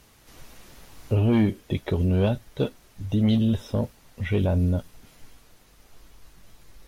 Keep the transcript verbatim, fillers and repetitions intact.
Rue des Cornuattes, dix mille cent Gélannes